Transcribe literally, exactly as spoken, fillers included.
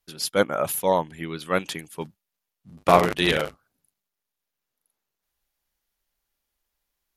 was spent at a farm he was renting for Baradillo.